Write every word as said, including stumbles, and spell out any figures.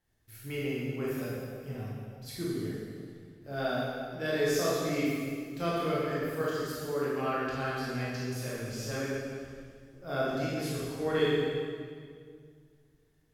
meaning with a, you know, scuba gear. Uh, that is thought to be thought to have been first explored in modern times in nineteen seventy-seven. Uh, the deepest recorded